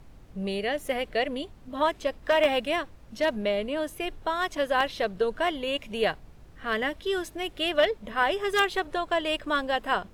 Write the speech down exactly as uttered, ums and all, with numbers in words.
मेरा सहकर्मी बहुत चक्का रह गया जब मैंने उसे पाँच हज़ार शब्दों का लेख दिया, हालांकि उसने केवल ढाई हज़ार शब्दों का लेख मांगा था।